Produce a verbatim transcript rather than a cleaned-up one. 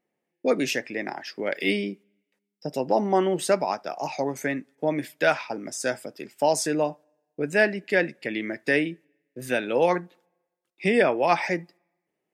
وبشكل عشوائي تتضمن سبعة أحرف ومفتاح المسافة الفاصلة، وذلك لكلمتي The Lord هي واحد،